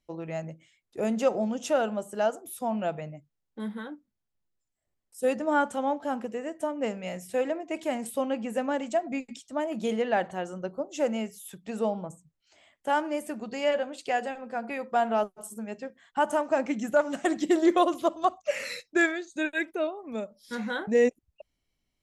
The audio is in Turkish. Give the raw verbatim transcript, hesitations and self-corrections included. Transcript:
olur yani. Önce onu çağırması lazım, sonra beni. Hı hı. Söyledim, ha tamam kanka dedi. Tam dedim yani. Söyleme de ki hani sonra Gizem'i arayacağım. Büyük ihtimalle gelirler tarzında konuş. Hani sürpriz olmasın. Tamam neyse Guda'yı aramış, geleceğim mi kanka? Yok ben rahatsızım yatıyorum. Ha tamam kanka Gizemler geliyor o zaman demiş direkt, tamam mı? Hı hı. Neyse.